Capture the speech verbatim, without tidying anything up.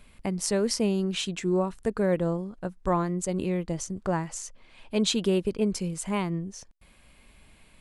And so saying, she drew off the girdle of bronze and iridescent glass, and she gave it into his hands.